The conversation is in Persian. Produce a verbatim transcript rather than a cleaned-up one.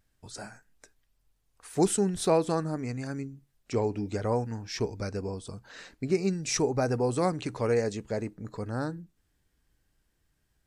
بازند. فسون سازان هم یعنی همین جادوگران و شعبده بازان. میگه این شعبده بازا هم که کارهای عجیب غریب میکنن